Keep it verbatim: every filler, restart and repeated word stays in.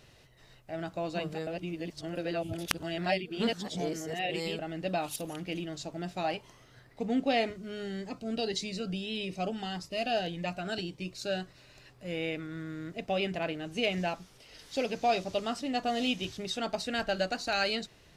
È una cosa in favore di dell'edizione dove vedo comunque non è mai ripine, non è ripine veramente basso, ma anche lì non so come fai. Comunque mh, appunto ho deciso di fare un master in data analytics e, mh, e poi entrare in azienda. Solo che poi ho fatto il master in data analytics, mi sono appassionata al data science,